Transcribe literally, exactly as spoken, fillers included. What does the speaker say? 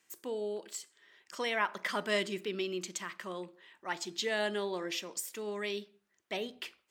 sport, clear out the cupboard you've been meaning to tackle, write a journal or a short story, bake,